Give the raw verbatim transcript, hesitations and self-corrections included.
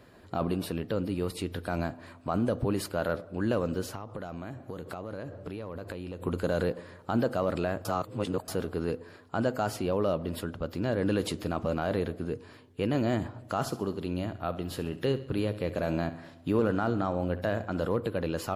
அப்படின்னு சொல்லிட்டு வந்து யோசிச்சுட்டு இருக்காங்க. வந்த போலீஸ்காரர் உள்ள வந்து சாப்பிடாம ஒரு கவரை பிரியாவோட கையில கொடுக்கறாரு. அந்த கவர்ல காசு இருக்குது. அந்த காசு எவ்வளவு அப்படின்னு சொல்லிட்டு பாத்தீங்கன்னா ரெண்டு லட்சத்தி நாற்பதனாயிரம் இருக்குது. என்னங்க காசு கொடுக்குறீங்க அப்படின்னு சொல்லிட்டு பிரியா கேட்கறாங்க. இவ்வளவு நாள் நான் உங்ககிட்ட அந்த ரோட்டு கடையில